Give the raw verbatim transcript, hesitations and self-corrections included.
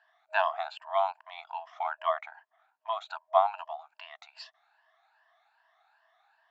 Thou hast wronged me, O Far Darter, most abominable of deities.